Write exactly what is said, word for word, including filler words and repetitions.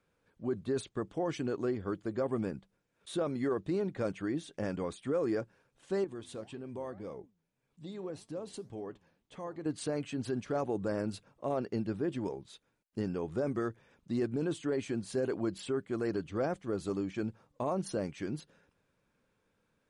would disproportionately hurt the government. Some European countries and Australia favor such an embargo. The U S does support targeted sanctions and travel bans on individuals. In November, the administration said it would circulate a draft resolution on sanctions